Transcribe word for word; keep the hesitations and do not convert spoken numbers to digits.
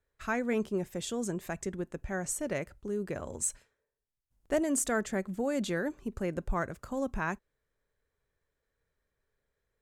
high-ranking officials infected with the parasitic bluegills. Then in Star Trek Voyager, he played the part of Kolopak,